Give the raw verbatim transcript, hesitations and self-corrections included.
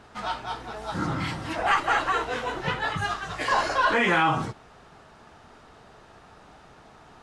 Anyhow.